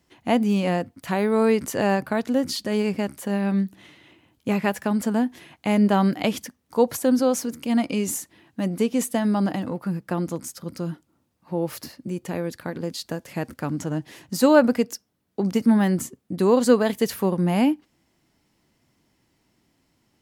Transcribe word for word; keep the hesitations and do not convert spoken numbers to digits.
Hè, die uh, thyroid uh, cartilage dat je gaat, um, ja, gaat kantelen. En dan echt kopstem zoals we het kennen is met dikke stembanden en ook een gekanteld trottenhoofd. Die thyroid cartilage, dat gaat kantelen. Zo heb ik het op dit moment door. Zo werkt het voor mij.